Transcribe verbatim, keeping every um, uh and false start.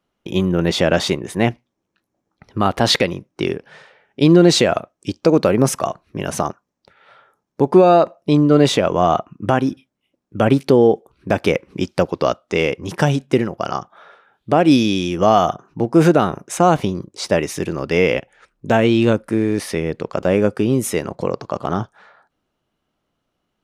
インドネシアらしいんですね。まあ確かにっていう。インドネシア行ったことありますか？皆さん。僕はインドネシアはバリ、バリ島だけ行ったことあってにかい行ってるのかな。バリは僕普段サーフィンしたりするので、大学生とか大学院生の頃とかかな。